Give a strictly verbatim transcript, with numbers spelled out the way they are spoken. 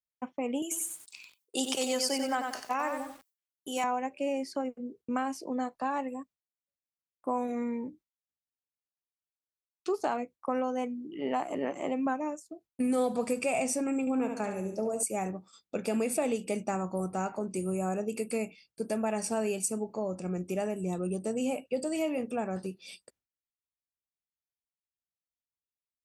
feliz y que yo soy una carga y ahora que soy más una carga con, tú sabes, con lo del la- el, el embarazo. No, porque es que eso no es ninguna carga, yo te voy a decir algo, porque es muy feliz que él estaba cuando estaba contigo y ahora dije que tú te embarazada y él se buscó otra mentira del diablo. Yo te dije, yo te dije bien claro a ti.